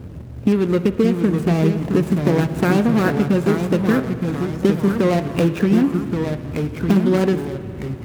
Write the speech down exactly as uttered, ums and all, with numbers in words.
You would look at this and say, this is the left side of the heart because it's thicker, this is the left atrium, and blood is